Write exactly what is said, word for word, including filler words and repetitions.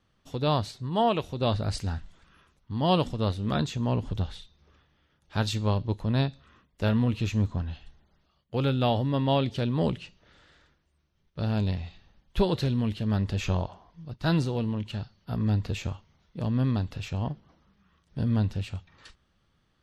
خداست، مال خداست، اصلا مال خداست. من چه مال خداست، هر چی باید بکنه در ملکش میکنه. قل اللهم مالک الملک، بله، تؤتی الملک من تشاء و تنزع الملک من تشاء یا من من تشاء من من تشاء.